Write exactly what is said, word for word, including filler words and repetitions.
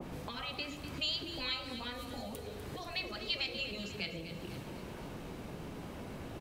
और it is three point one four, तो हमें वही वैल्यू यूज करनी है।